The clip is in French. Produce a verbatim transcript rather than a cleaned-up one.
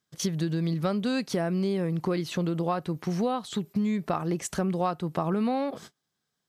de deux mille vingt-deux qui a amené une coalition de droite au pouvoir, soutenue par l'extrême droite au Parlement.